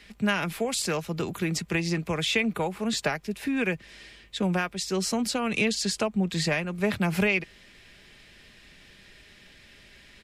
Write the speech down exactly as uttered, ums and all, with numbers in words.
na een voorstel van de Oekraïense president Poroshenko voor een staakt het vuren. Zo'n wapenstilstand zou een eerste stap moeten zijn op weg naar vrede.